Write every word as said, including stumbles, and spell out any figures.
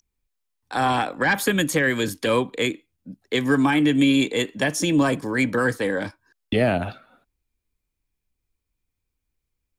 Uh, Rap Cemetery was dope. It it reminded me, it that seemed like Rebirth era. Yeah.